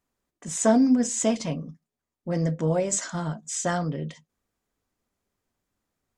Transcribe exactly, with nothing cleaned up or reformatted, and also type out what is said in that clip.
The sun was setting when the boys' hearts sounded.